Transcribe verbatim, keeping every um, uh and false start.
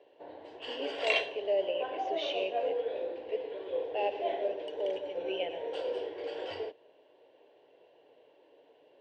He is particularly associated with Babenberg Court in Vienna.